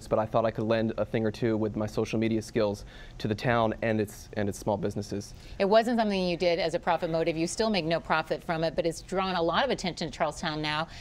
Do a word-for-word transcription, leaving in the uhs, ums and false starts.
But I thought I could lend a thing or two with my social media skills to the town and its and its small businesses. It wasn't something you did as a profit motive. You still make no profit from it, but it's drawn a lot of attention to Charlestown now.